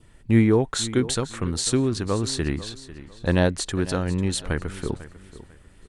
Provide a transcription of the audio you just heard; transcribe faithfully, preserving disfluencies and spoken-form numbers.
New York scoops up from the sewers of other cities and adds to its own newspaper filth.